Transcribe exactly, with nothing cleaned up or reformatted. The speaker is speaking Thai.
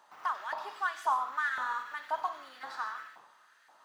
แต่ว่าที่พลอยซ้อมมามันก็ตรงนี้นะคะ